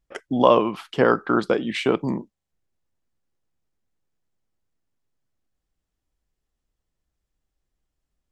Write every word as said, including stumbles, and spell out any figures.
love characters that you shouldn't.